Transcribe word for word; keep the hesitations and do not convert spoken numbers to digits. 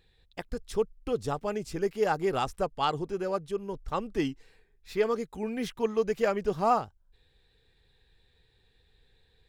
একটা ছোট্ট জাপানি ছেলেকে আগে রাস্তা পার হতে দেওয়ার জন্য থামতেই সে আমাকে কুর্নিশ করল দেখে আমি তো হাঁ।